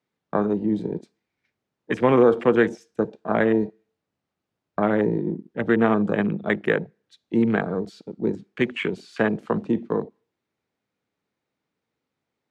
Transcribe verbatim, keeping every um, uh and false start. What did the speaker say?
how they use it. It's one of those projects that I, I every now and then I get emails with pictures sent from people